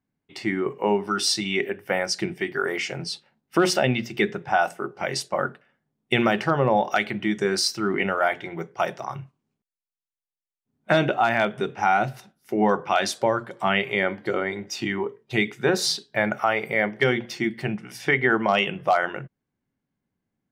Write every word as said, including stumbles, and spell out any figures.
to oversee advanced configurations. First, I need to get the path for PySpark. In my terminal, I can do this through interacting with Python. And I have the path for PySpark. I am going to take this and I am going to configure my environment.